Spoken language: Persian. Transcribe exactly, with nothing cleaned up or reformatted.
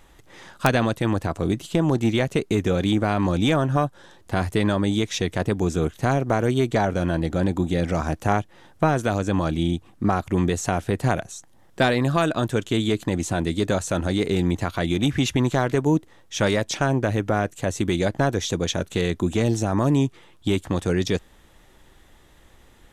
خدمات متفاوتی که مدیریت اداری و مالی آنها تحت نام یک شرکت بزرگتر برای گردانندگان گوگل راحت‌تر و از لحاظ مالی مقرون به صرفه تر است. در این حال آنطور که یک نویسنده داستان‌های علمی تخیلی پیش بینی کرده بود، شاید چند دهه بعد کسی به یاد نداشته باشد که گوگل زمانی یک موتور